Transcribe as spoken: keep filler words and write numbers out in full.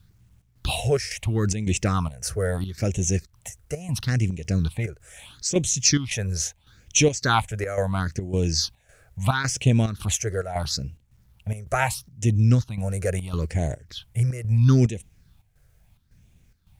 push towards English dominance where you felt as if the Danes can't even get down the field. Substitutions just after the hour mark, there was Vass came on for Striger Larsson. I mean, Vass did nothing when he got a yellow card. He made no difference.